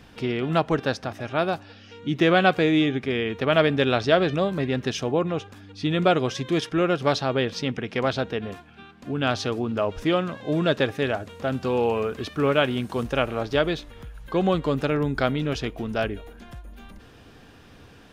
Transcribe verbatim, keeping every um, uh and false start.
que una puerta está cerrada y te van a pedir que te van a vender las llaves, ¿no? Mediante sobornos. Sin embargo, si tú exploras vas a ver siempre que vas a tener una segunda opción o una tercera, tanto explorar y encontrar las llaves como encontrar un camino secundario.